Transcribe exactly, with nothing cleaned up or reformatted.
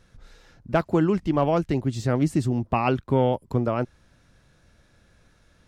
Da quell'ultima volta in cui ci siamo visti su un palco con davanti